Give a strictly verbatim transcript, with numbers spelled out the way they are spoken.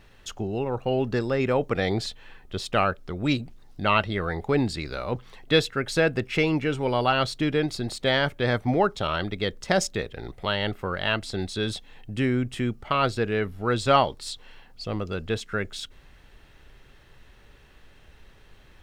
school or hold delayed openings to start the week. Not here in Quincy, though. District said the changes will allow students and staff to have more time to get tested and plan for absences due to positive results. Some of the district's